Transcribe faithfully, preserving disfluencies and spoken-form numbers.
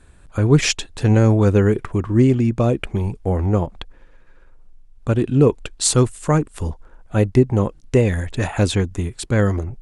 I wished to know whether it would really bite me or not, but it looked so frightful I did not dare to hazard the experiment.